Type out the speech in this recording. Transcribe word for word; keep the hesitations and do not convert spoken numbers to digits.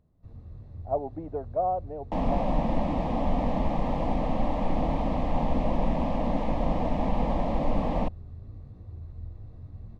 I will be their God, and they'll be mine.